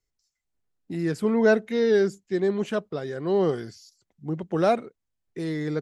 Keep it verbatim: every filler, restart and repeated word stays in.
Y es un lugar que es, tiene mucha playa, ¿no? Es muy popular. Eh, la